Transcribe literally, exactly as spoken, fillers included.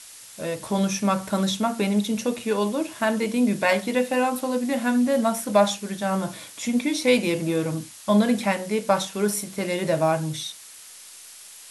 e, konuşmak, tanışmak benim için çok iyi olur. Hem dediğin gibi belki referans olabilir hem de nasıl başvuracağımı. Çünkü şey diyebiliyorum. Onların kendi başvuru siteleri de varmış.